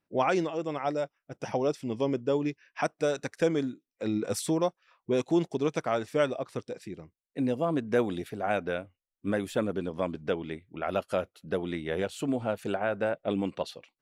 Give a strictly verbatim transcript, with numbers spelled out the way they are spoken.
وعين أيضا على التحولات في النظام الدولي حتى تكتمل الصورة ويكون قدرتك على الفعل أكثر تأثيرا. النظام الدولي في العادة ما يسمى بالنظام الدولي والعلاقات الدولية يرسمها في العادة المنتصر،